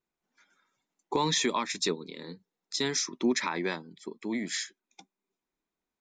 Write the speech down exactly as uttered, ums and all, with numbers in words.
光绪二十九年兼署督察院左都御史。